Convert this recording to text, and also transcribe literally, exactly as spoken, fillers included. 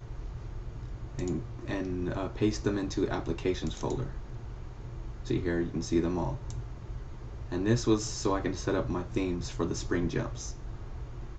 and, and uh, paste them into applications folder. See here, you can see them all. And this was so I can set up my themes for the spring jumps.